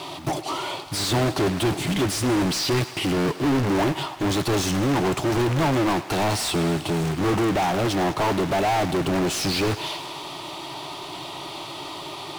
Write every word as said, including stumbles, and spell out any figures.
Bon, disons que depuis le dix-neuvième siècle, au moins, aux États-Unis, on retrouve énormément de traces de murder ballads ou encore de ballades dont le sujet